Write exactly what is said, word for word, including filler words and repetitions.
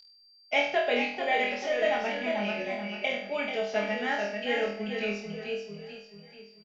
Esta película representa la magia negra, el culto a Satanás y el ocultismo.